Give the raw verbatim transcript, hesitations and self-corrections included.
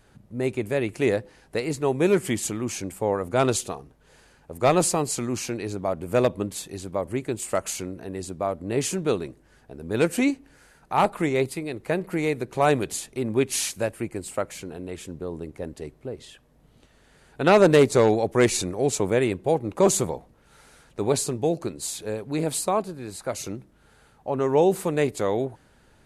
make it very clear, there is no military solution for Afghanistan. Afghanistan's solution is about development, is about reconstruction, and is about nation building. And the military are creating and can create the climate in which that reconstruction and nation building can take place. Another NATO operation, also very important, Kosovo, the Western Balkans. Uh, we have started a discussion on a role for NATO